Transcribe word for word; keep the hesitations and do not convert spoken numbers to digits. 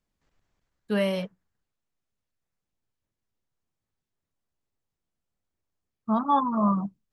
对，哦，